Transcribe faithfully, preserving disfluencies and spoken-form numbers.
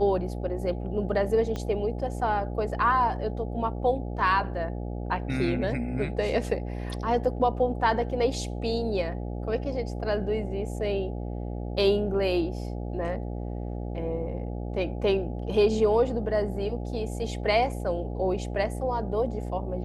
por exemplo. No Brasil a gente tem muito essa coisa, ah, eu tô com uma pontada aqui, né? Uhum. Não tem assim, ah, eu tô com uma pontada aqui na espinha. Como é que a gente traduz isso em, em inglês, né? É, tem, tem regiões do Brasil que se expressam ou expressam a dor de formas